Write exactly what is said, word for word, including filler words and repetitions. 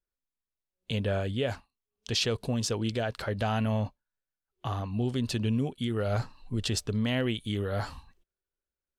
And uh, yeah, the shell coins that we got, Cardano, um, moving to the new era, which is the Mary era.